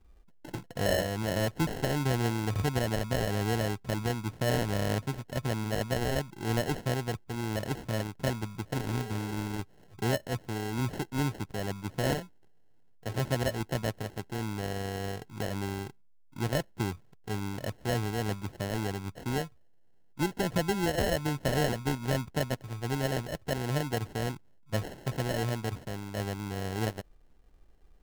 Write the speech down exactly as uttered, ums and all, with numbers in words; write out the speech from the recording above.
ما فيش عندنا من خبرة نعباء نبيل الكلب الدفاع ما فيش أكل من نعباء وناقشها نقدر ناقشها الكلب الدفاع ينقش يمسك على الدفاع فحسب رأي تبع فرحتين يعني يغطوا الأفراز غير الدفاعية الروسية يمكن سبيلنا قابل فعلا جنب تبع سبيلنا لازم أكثر من هندرسون بس حسب رأي هندرسون لازم يغطي